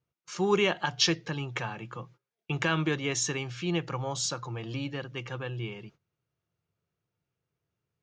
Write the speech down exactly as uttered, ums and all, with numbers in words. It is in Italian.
Furia accetta l'incarico, in cambio di essere infine promossa come leader dei Cavalieri.